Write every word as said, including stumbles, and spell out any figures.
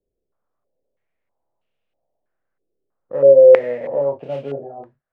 É, é o treinador dela.